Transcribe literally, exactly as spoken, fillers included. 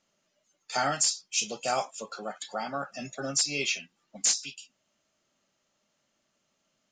Parents should look out for correct grammar and pronunciation when speaking.